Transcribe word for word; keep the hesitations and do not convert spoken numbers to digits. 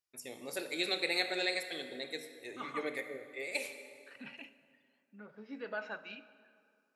No sé, ellos no querían aprender en español, tenían que... Yo, yo me quedé como, ¿qué? No sé si te pasa a ti,